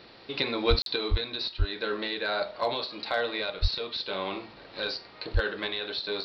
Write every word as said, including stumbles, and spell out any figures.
In the wood stove industry, they're made out, almost entirely out of soapstone, as compared to many other stoves